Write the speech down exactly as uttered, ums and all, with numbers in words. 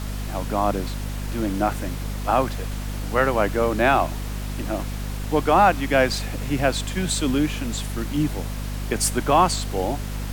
how God is doing nothing about it. Where do I go now? You know, well, God, you guys, he has two solutions for evil. It's the gospel,